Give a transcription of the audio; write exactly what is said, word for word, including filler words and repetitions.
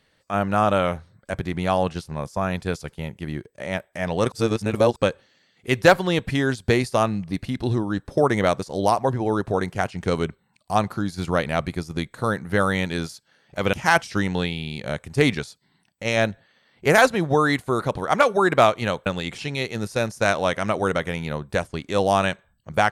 I'm not a epidemiologist. I'm not a scientist. I can't give you an- analytics of this development, but it definitely appears, based on the people who are reporting about this, a lot more people are reporting catching COVID on cruises right now because the current variant is evidently extremely uh, contagious. And it has me worried for a couple of, I'm not worried about, you know, extinguishing it in the sense that, like, I'm not worried about getting, you know, deathly ill on it. I'm back